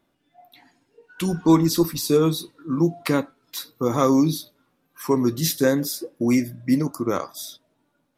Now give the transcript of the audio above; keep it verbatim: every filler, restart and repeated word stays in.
Two police officers look at a house from a distance with binoculars.